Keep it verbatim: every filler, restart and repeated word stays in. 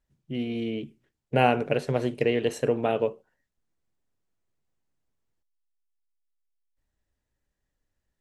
Y nada, me parece más increíble ser un mago.